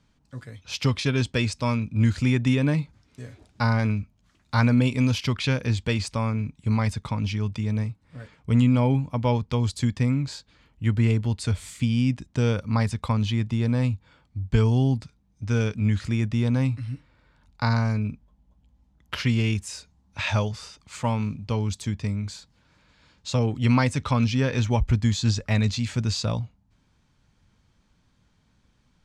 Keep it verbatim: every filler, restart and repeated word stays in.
Okay. Structure is based on nuclear D N A. Yeah. And animating the structure is based on your mitochondrial D N A. Right. When you know about those two things, you'll be able to feed the mitochondria D N A, build the nuclear D N A, mm-hmm. and create health from those two things. So your mitochondria is what produces energy for the cell.